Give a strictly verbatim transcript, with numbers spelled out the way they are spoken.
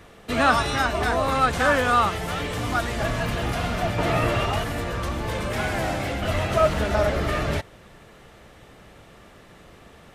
你看，哇，全人啊！